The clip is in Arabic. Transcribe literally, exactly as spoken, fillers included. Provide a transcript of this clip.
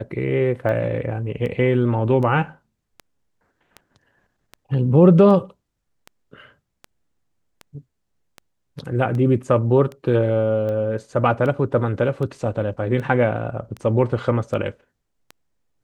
ايه ف- يعني ايه إيه الموضوع معاه؟ البوردة. لا، دي بتسبورت سبعة آلاف و8000 و9000، عايزين حاجة بتسبورت ال خمس تلاف.